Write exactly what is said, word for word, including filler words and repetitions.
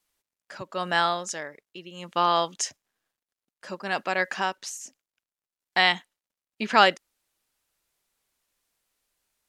Cocomel's or Eating Evolved coconut butter cups. Eh. You probably